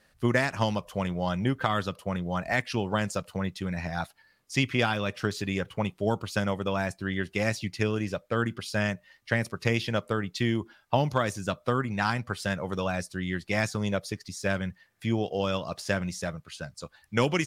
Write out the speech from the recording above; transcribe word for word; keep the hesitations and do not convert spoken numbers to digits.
Food at home up twenty-one, new cars up twenty-one, actual rents up twenty-two and a half, C P I electricity up twenty-four percent over the last three years, gas utilities up thirty percent, transportation up thirty-two, home prices up thirty-nine percent over the last three years, gasoline up sixty-seven, fuel oil up seventy-seven percent. So nobody's